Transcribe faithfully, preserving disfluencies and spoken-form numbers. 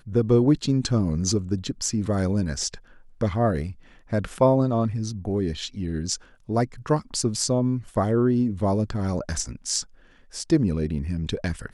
The bewitching tones of the gypsy violinist, Bihari, had fallen on his boyish ears like drops of some fiery, volatile essence, stimulating him to effort.